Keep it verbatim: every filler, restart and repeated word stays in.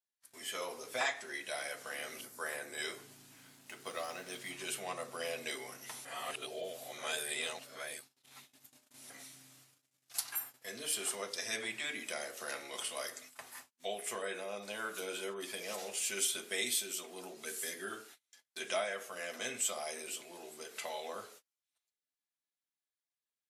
We sell the factory diaphragms brand new to put on it if you just want a brand new one. And this is what the heavy-duty diaphragm looks like. Bolts right on there, does everything else, just the base is a little bit bigger. The diaphragm inside is a little bit taller.